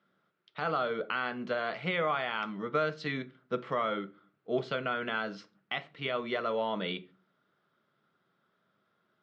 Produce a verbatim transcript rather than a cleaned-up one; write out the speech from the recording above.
Hello, and uh, here I am, Roberto the Pro, also known as F P L Yellow Army.